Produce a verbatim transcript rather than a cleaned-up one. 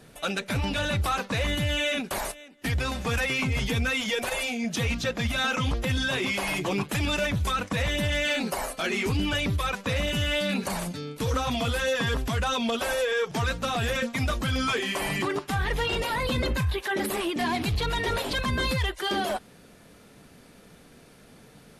அந்த கண்களை பார்த்தேன், இதுவரை என்னை என்னை ஜெயிச்சது யாரும் இல்லை. உன் திமிரை பார்த்தேன், அடி உன்னை பார்த்தேன், தொடாமலே படாமலே வளர்த்தாயே இந்த பிள்ளை. உன் பார்வையினால் என்னை பற்றிக்கொள்ள செய்தாய், மிச்சம் என்ன மிச்சம் என்ன இருக்கு.